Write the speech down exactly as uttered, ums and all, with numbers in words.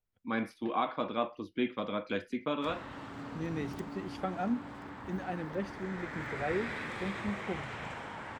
Meinst du a Quadrat plus b Quadrat gleich c Quadrat? Nee, nee, ich, ich fange an in einem rechtwinkligen Dreieck und einen Punkt.